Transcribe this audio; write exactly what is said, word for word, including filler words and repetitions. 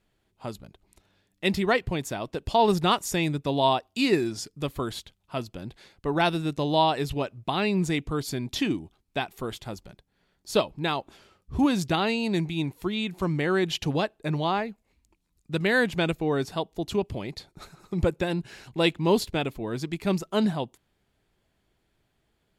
husband. N T Wright points out that Paul is not saying that the law is the first husband, but rather that the law is what binds a person to that first husband. So, now, who is dying and being freed from marriage to what and why? The marriage metaphor is helpful to a point, but then, like most metaphors, it becomes unhelpful